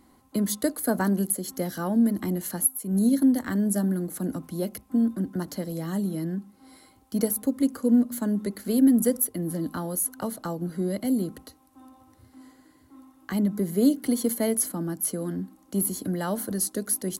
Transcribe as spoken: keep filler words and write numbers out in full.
Im Stück verwandelt sich der Raum in eine faszinierende Ansammlung von Objekten und Materialien, die das Publikum von bequemen Sitzinseln aus auf Augenhöhe erlebt. Eine bewegliche Felsformation, die sich im Laufe des Stücks durch